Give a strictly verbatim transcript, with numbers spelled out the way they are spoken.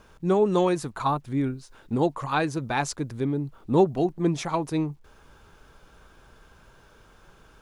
No noise of cart wheels, no cries of basket women, no boatmen shouting.